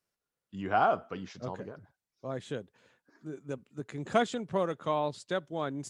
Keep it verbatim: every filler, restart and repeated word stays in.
You have, but you should tell okay. it again. Well, I should. The, the the concussion protocol, step one,